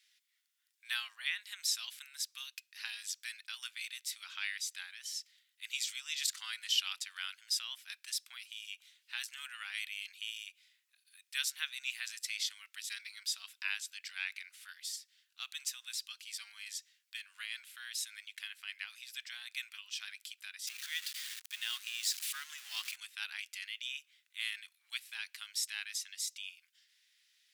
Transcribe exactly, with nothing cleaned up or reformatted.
Now, Rand himself in this book has been elevated to a higher status, and he's really just calling the shots around himself. At this point, he has notoriety, and he doesn't have any hesitation when presenting himself as the dragon first. Up until this book, he's always been Rand first, and then you kind of find out he's the dragon, but he'll try to keep that a secret. But now he's firmly walking with that identity, and with that comes status and esteem.